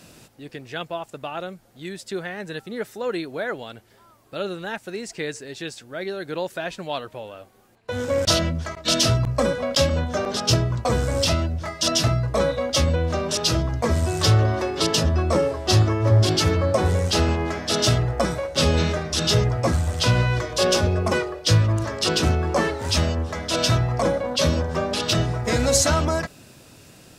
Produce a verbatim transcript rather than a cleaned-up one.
You can jump off the bottom, use two hands, and if you need a floaty, wear one. But other than that, for these kids, it's just regular, good old-fashioned water polo.